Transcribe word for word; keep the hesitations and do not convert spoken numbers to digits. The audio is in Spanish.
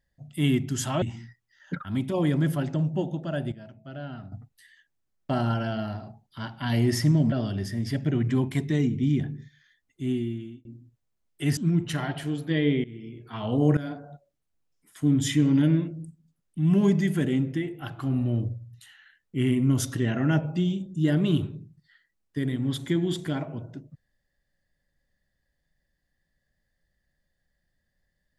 Y tú sabes, a mí todavía me falta un poco para llegar para, para a, a ese momento de adolescencia, pero yo qué te diría. Eh, es muchachos de ahora funcionan muy diferente a como eh, nos crearon a ti y a mí. Tenemos que buscar, o